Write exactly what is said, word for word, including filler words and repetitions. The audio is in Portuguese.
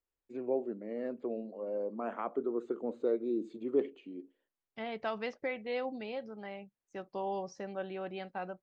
desenvolvimento, um, é, mais rápido você consegue se divertir. É, e talvez perder o medo, né? Se eu tô sendo ali orientada